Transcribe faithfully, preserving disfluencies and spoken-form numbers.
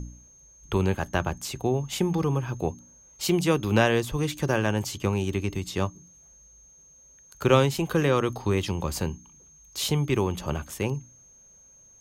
돈을 갖다 바치고 심부름을 하고 심지어 누나를 소개시켜달라는 지경에 이르게 되지요. 그런 싱클레어를 구해준 것은 신비로운 전학생,